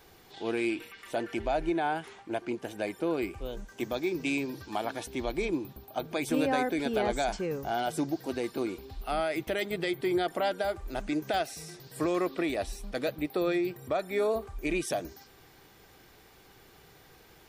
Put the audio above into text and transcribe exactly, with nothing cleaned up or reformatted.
Uri, san tibagi na, napintas da ito eh. Tibagim, di malakas tibagim. Agpaiso nga da ito nga talaga. Uh, nasubok ko da ito eh. Uh, itry nyo da ito nga product, napintas. Fluoroprias. Taga dito eh, Baguio, Irisan.